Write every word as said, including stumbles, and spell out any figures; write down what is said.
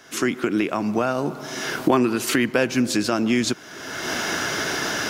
frequently unwell. One of the three bedrooms is unusable.